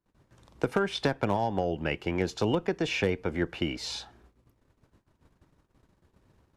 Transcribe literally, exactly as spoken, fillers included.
The first step in all mold making is to look at the shape of your piece.